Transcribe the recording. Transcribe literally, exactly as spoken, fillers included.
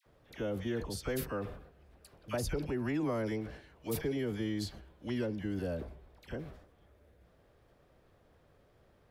the vehicle safer. By simply relining with any of these, we undo that, okay?